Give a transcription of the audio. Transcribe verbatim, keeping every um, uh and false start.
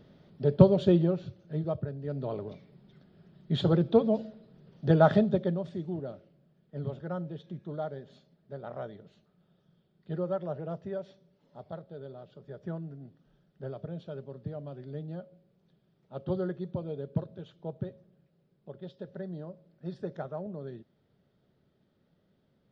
De todos ellos he ido aprendiendo algo. Y sobre todo de la gente que no figura en los grandes titulares de las radios. Quiero dar las gracias, aparte de la Asociación de la Prensa Deportiva Madrileña, a todo el equipo de Deportes COPE, porque este premio es de cada uno de ellos.